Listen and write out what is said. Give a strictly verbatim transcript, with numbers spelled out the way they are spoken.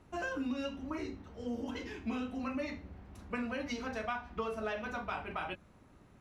มือกูไม่โอ้ยมือกูมันไม่มันไม่ดีเข้าใจปะโดนสไลด์มันก็จะบาดเป็นบาดเป็น